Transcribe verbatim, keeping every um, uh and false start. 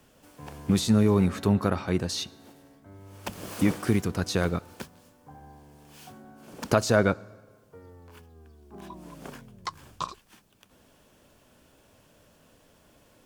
虫のように布団から這い出し、ゆっくりと立ち上が立ち上が